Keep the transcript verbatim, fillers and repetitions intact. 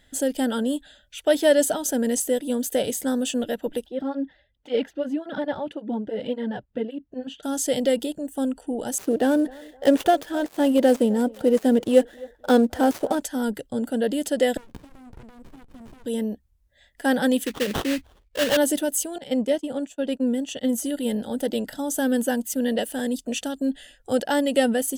Kanani, Sprecher des Außenministeriums der Islamischen Republik Iran, die Explosion einer Autobombe in einer beliebten Straße in der Gegend von Khu as-Sudan im Stadtteil Sayyida Zainab redete mit ihr am Tasu'a-Tag und kondolierte der Regierung. Kanani fügte hinzu, in einer Situation, in der die unschuldigen Menschen in Syrien unter den grausamen Sanktionen der Vereinigten Staaten und einiger westlicher